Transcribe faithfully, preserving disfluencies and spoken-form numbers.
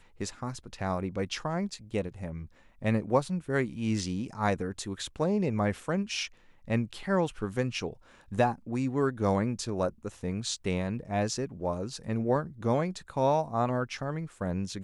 his hospitality by trying to get at him, and it wasn't very easy either to explain in my French and Carol's provincial that we were going to let the thing stand as it was and weren't going to call on our charming friends